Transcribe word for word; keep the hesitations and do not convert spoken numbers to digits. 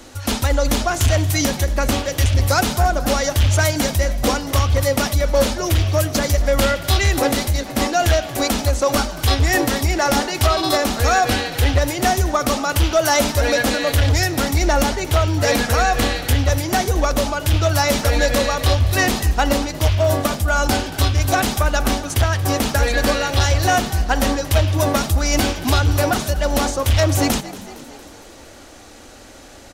I know you pass then for your check, cause you get this the Godfather boy. Sign your death, one walk, you never hear about Louis culture, yet me work clean. When they kill, me no left quickness, so I bring in, bring in all of the gun them come. Bring them in, you a go mad and go lie. Don't make them bring in, bring in all of the gun them come. Bring them in, you a go mad and go lie. Don't make go a Brooklyn, and then me go over France. To the Godfather, people start get dance, me go Long Island, and then me went to a McQueen. Man, them a said them was up M six.